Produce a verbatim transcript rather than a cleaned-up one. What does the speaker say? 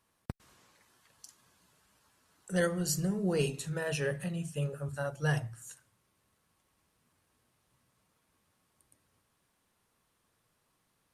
There was no way to measure anything of that length.